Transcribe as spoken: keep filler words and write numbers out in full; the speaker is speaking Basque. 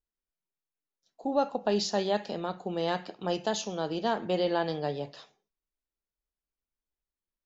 Kubako paisaiak, emakumeak, maitasuna dira bere lanen gaiak.